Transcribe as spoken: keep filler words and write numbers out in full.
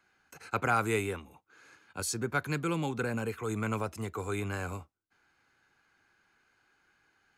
A právě jemu. Asi by pak nebylo moudré narychlo jmenovat někoho jiného.